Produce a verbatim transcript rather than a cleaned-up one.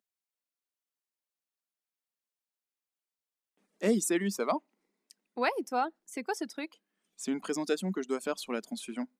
Hey, salut, ça va? Ouais, et toi? C'est quoi ce truc? C'est une présentation que je dois faire sur la transfusion.